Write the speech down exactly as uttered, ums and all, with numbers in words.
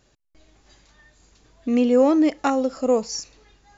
миллионы алых роз